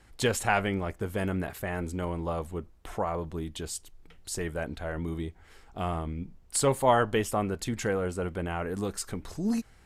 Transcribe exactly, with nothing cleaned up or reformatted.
just having like the Venom that fans know and love would probably just save that entire movie. Um, so far, based on the two trailers that have been out, it looks complete.